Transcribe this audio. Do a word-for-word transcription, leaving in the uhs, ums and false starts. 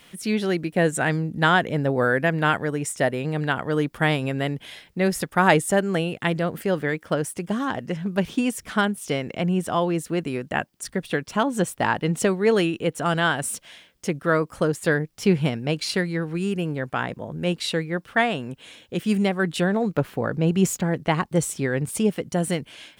It's usually because I'm not in the Word. I'm not really studying. I'm not really praying. And then, no surprise, suddenly I don't feel very close to God. But He's constant and He's always with you. That Scripture tells us that. And so really, it's on us to grow closer to Him. Make sure you're reading your Bible. Make sure you're praying. If you've never journaled before, maybe start that this year and see if it doesn't